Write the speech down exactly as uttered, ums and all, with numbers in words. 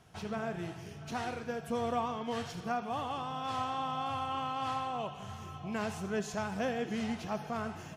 بری کرده تو را مجتبی نظر شه بی کفن